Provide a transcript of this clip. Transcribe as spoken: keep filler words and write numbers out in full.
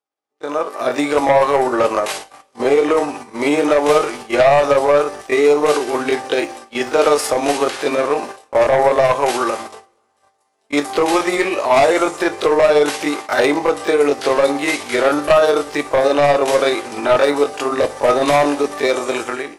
அதிகமாக உள்ளனர். மேலும் மீனவர், யாதவர், தேவர் உள்ளிட்ட இதர சமூகத்தினரும் பரவலாக உள்ளனர். இத்தொகுதியில் ஆயிரத்தி தொள்ளாயிரத்தி ஐம்பத்தி ஏழு தொடங்கி இரண்டாயிரத்தி பதினாறு வரை நடைபெற்றுள்ள பதினான்கு தேர்தல்களில்